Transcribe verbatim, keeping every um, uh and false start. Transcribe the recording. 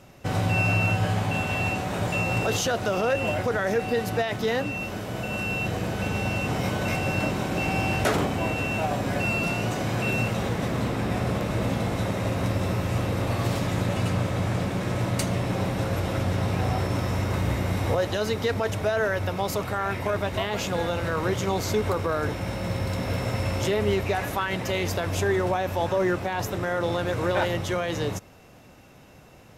Let's shut the hood and put our hood pins back in. Well, it doesn't get much better at the Muscle Car and Corvette National than an original Superbird. Jim, you've got fine taste. I'm sure your wife, although you're past the marital limit, really enjoys it.